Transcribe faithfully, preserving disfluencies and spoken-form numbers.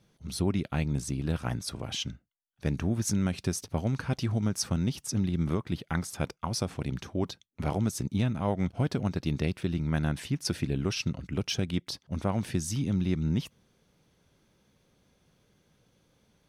um so die eigene Seele reinzuwaschen. Wenn du wissen möchtest, warum Kathi Hummels vor nichts im Leben wirklich Angst hat, außer vor dem Tod, warum es in ihren Augen heute unter den datewilligen Männern viel zu viele Luschen und Lutscher gibt und warum für sie im Leben nicht